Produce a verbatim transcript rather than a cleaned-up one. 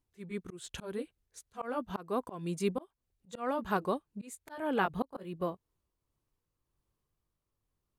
ପୃଥିବୀ ପୃଷ୍ଠରେ ସ୍ଥଳଭାଗ କମିଯିବ, ଜଳଭାଗ ବିସ୍ତାର ଲାଭ କରିବ।